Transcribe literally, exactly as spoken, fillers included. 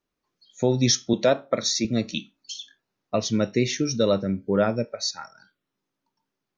Fou disputat per cinc equips, els mateixos de la temporada passada.